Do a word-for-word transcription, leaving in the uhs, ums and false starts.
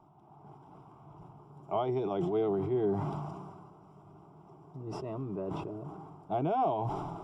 Oh, I hit like way over here. You say I'm a bad shot. I know.